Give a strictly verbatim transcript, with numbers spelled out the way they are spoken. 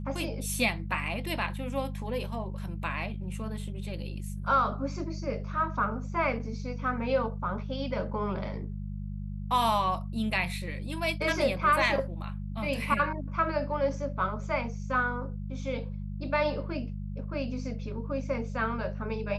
会显白，对吧？就是说涂了以后很白，你说的是不是这个意思？哦，不是不是，它防晒，只是它没有防黑的功能。哦，应该是因为他们也不在乎嘛。对，他们他们的功能是防晒伤，就是一般会会就是皮肤会晒伤的，他们一般。